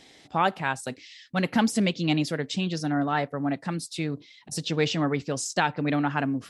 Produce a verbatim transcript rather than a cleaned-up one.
podcast, like when it comes to making any sort of changes in our life, or when it comes to a situation where we feel stuck and we don't know how to move